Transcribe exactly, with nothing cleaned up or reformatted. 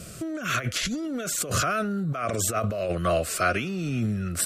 حکیم سخن بر زبان آفرین،